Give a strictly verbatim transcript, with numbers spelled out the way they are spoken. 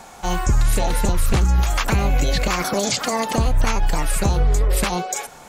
Fé, fé, fé, antes carro estou até café, fé.